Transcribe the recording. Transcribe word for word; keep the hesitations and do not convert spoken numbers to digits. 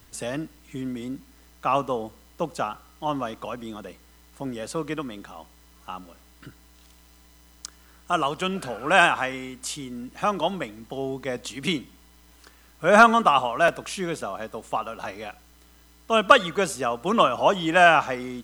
醒、勸勉、教導、督責、安慰、改變我哋。奉耶穌基督名求，阿門。阿劉進圖咧係前香港明報嘅主編，佢喺香港大學咧讀書嘅時候係讀法律系嘅。當佢畢業嘅時候，本來可以咧係